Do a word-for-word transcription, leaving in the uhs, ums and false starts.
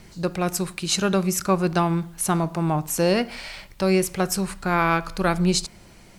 do placówki Środowiskowy Dom Samopomocy. To jest placówka, która w mieście